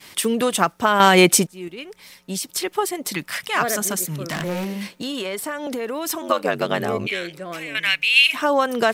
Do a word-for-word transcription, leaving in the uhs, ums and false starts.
중도 좌파의 지지율은 이십칠 퍼센트를 크게 앞서섰습니다. 이 예상대로 선거 결과가 나오면 통합연합이 하원과